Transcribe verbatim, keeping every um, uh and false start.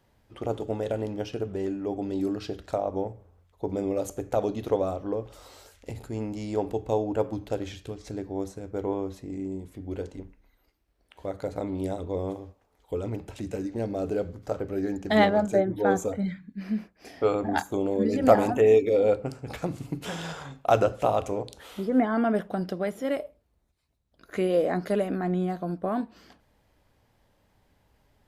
strutturato come era nel mio cervello, come io lo cercavo, come me lo aspettavo di trovarlo, e quindi ho un po' paura a buttare certe volte le cose, però sì, figurati, qua a casa mia, co- con, la mentalità di mia madre, a buttare praticamente Eh, via vabbè, qualsiasi cosa, infatti. eh, mi Ah, sono invece mia, lentamente eh, adattato. invece mia mamma, per quanto può essere, che anche lei è maniaca un po',